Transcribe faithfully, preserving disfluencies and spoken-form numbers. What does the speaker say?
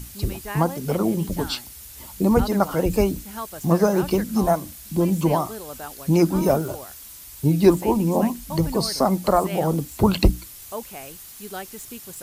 Matadarumpukoci limaci naqari kay Masaalikul Jinaan doon juma néegu yàlla ñu jël ko ñoom def ko central boo xam ne politique